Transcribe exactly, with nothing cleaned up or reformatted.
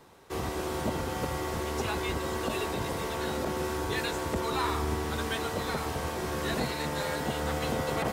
Kecil angin tu untuk electricity mana? Dia ada solar, ada panel solar. Dia ada elektrik, tapi untuk